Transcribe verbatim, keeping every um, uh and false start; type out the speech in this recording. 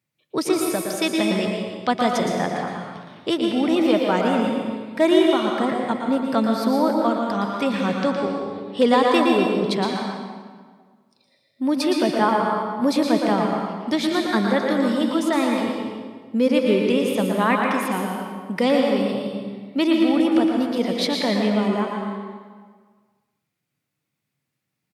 उसे सबसे पहले पता चलता था। एक बूढ़े व्यापारी ने करीब आकर अपने कमजोर और कांपते हाथों को हिलाते हुए पूछा, मुझे बताओ, मुझे बताओ, दुश्मन अंदर तो नहीं घुस आएंगे? मेरे बेटे सम्राट के साथ गए हुए हैं। मेरी बूढ़ी पत्नी की रक्षा करने वाला